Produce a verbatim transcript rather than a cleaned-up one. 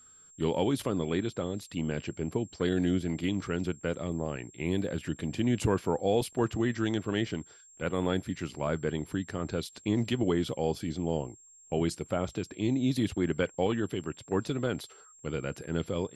You'll always find the latest odds, team matchup info, player news, and game trends at BetOnline. And as your continued source for all sports wagering information, BetOnline features live betting, free contests, and giveaways all season long. Always the fastest and easiest way to bet all your favorite sports and events, whether that's N F L,